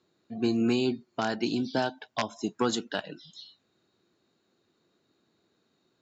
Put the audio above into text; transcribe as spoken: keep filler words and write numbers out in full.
been made by the impact of the projectile.